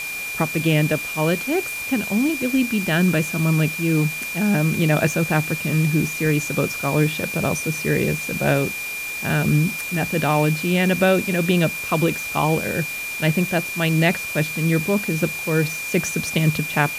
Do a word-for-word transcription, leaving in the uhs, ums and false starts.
propaganda politics can only really be done by someone like you, um, you know, a South African who's serious about scholarship, but also serious about um, methodology and about, you know, being a public scholar. And I think that's my next question. Your book is, of course, six substantive chapters